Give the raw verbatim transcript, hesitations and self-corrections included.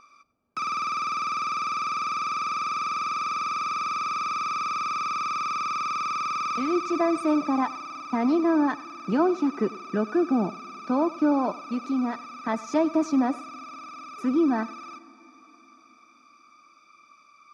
じゅういちばん線から谷川よんひゃくろくごう東京行きが発車いたします。次は